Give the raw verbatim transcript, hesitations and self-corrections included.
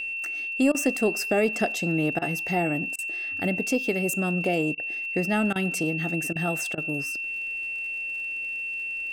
He also talks very touchingly about his parents, and in particular his mum Gabe, who is now ninety and having some health struggles.